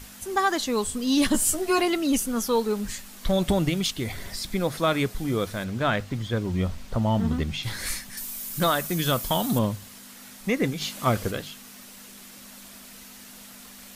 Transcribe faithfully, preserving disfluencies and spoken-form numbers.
Daha da şey olsun, iyi yazsın, görelim iyisi nasıl oluyormuş. Tonton demiş ki spin-off'lar yapılıyor efendim, gayet de güzel oluyor. Tamam mı Hı-hı. demiş. Gayet de güzel, tamam mı? Ne demiş arkadaş?